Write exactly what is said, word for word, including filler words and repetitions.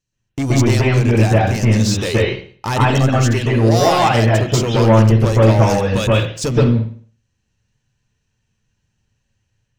He was, he was damn good at that at Kansas State. State. I didn't, I didn't understand, understand why that took so long to get the play call in, but some